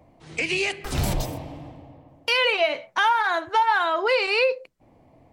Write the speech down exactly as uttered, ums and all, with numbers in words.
Idiot! Idiot of the week!